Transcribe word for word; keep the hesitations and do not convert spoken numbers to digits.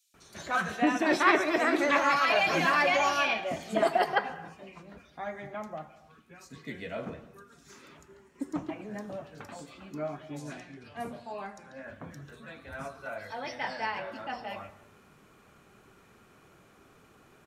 Cut the data. I remember that. And I wanted it. Yeah. I remember. This could get ugly. I remember. Oh, she's no, she's not. I'm four. Yeah, just thinking outsider. I like that bag. Keep that bag.